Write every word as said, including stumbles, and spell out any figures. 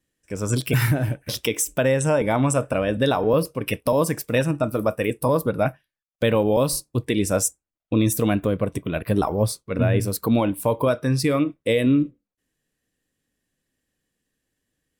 Que sos el que, el que expresa, digamos, a través de la voz, porque todos expresan, tanto el batería, todos, ¿verdad? Pero vos utilizas un instrumento muy particular que es la voz, ¿verdad? Uh-huh. Y sos como el foco de atención en